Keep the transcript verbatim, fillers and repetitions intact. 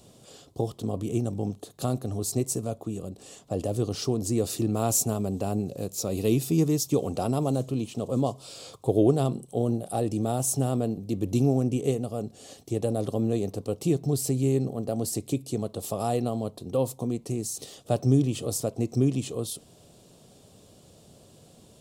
brauchte man wie einer beim Krankenhaus nicht zu evakuieren, weil da wäre schon sehr viel Maßnahmen dann äh, zu ergreifen gewesen. Ja, und dann haben wir natürlich noch immer Corona und all die Maßnahmen, die Bedingungen, die ändern, die dann halt neu interpretiert musste gehen und da musste kicken jemand der Vereine, mit den Dorfkomitees, was möglich ist, was nicht möglich ist.